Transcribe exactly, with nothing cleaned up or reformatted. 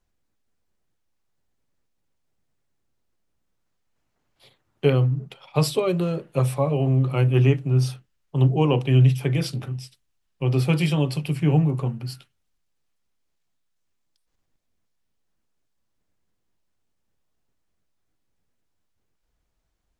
Ähm, hast du eine Erfahrung, ein Erlebnis von einem Urlaub, den du nicht vergessen kannst? Aber das hört sich so an, als ob du viel rumgekommen bist.